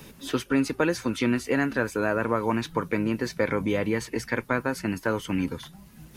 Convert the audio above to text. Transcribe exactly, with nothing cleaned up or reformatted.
Sus principales funciones eran trasladar vagones por pendientes ferroviarias escarpadas en Estados Unidos.